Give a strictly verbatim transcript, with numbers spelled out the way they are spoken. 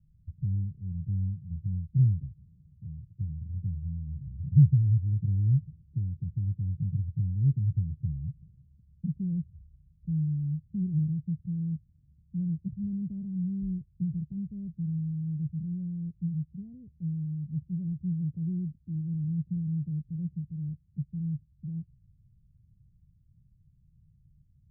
Europea dos mil treinta. Eh, que en verdad como hablábamos el otro día, que, que hacemos con un profesional de como solución, ¿no? Así es. Eh, sí, la verdad es que bueno, es un momento ahora muy importante para el desarrollo industrial eh, después de la crisis del COVID y bueno, no solamente por eso, pero estamos ya